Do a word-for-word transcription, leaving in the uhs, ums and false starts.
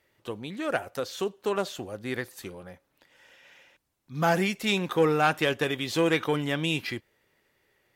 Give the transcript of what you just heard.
migliorata sotto la sua direzione. Mariti incollati al televisore con gli amici,